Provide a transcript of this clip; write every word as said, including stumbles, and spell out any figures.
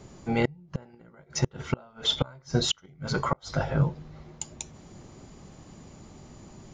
Min then erected a flow of flags and streamers across the hill.